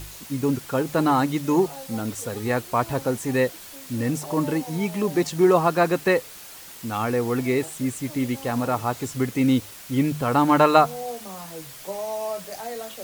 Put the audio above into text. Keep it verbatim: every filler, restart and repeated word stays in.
ಇದೊಂದು ಕಳ್ತನ ಆಗಿದ್ದು ನಂಗೆ ಸರಿಯಾಗಿ ಪಾಠ ಕಲಿಸಿದೆ. ನೆನ್ಸ್ಕೊಂಡ್ರೆ ಈಗ್ಲೂ ಬೆಚ್ಚ ಬೀಳೋ ಹಾಗಾಗತ್ತೆ. ನಾಳೆ ಒಳಗೆ C C T V camera ಹಾಕಿಸ್ಬಿಡ್ತೀನಿ. ಇನ್ ತಡ ಮಾಡಲ್ಲ.